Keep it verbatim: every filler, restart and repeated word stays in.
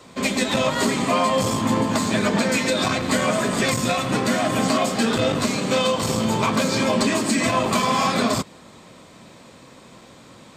I bet you I'm guilty of honor.